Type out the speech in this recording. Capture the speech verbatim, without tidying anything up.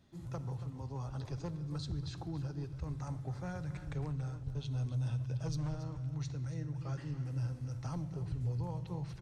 تبعوا في الموضوع. أنا كتبت مسؤولية شكون هذه الطن تعمقوا فيها، لكن كوننا لجنة منها أزمة مجتمعين وقاعدين منها نتعمقوا في الموضوع.